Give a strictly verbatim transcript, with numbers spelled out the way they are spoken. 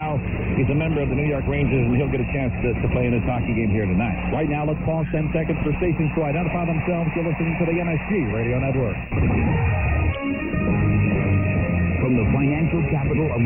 He's a member of the New York Rangers, and he'll get a chance to, to play in this hockey game here tonight. Right now, let's pause ten seconds for stations to identify themselves. You're listening to the N S G Radio Network. From the financial capital of